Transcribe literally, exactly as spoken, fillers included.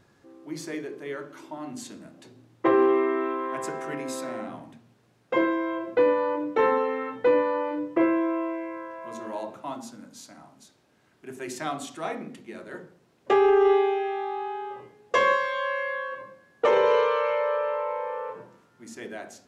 we say that they are consonant. That's a pretty sound. Those are all consonant sounds. But if they sound strident together, we say that's